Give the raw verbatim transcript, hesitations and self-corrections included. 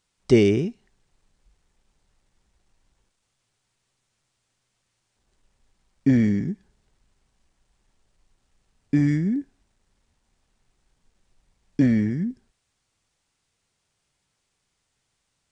D Ü Ü Ü